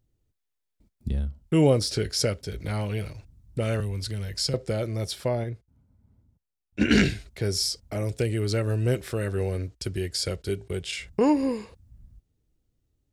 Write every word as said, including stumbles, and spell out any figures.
Yeah. Who wants to accept it? Now, you know, not everyone's going to accept that, and that's fine. Because I don't think it was ever meant for everyone to be accepted, which